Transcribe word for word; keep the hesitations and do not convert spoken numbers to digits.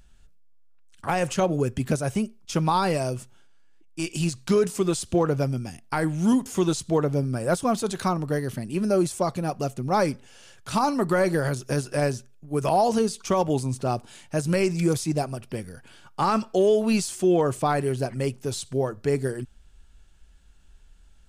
I have trouble with, because I think Chimaev, he's good for the sport of M M A. I root for the sport of M M A. That's why I'm such a Conor McGregor fan. Even though he's fucking up left and right, Conor McGregor has, has, has, with all his troubles and stuff, has made the U F C that much bigger. I'm always for fighters that make the sport bigger.